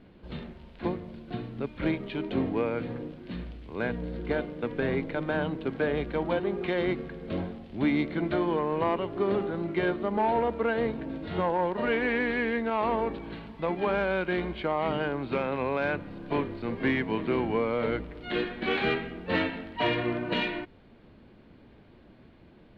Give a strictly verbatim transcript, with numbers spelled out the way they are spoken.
Put the preacher to work. Let's get the baker man to bake a wedding cake. We can do a lot of good and give them all a break. So ring out the wedding chimes and let's put some people to work.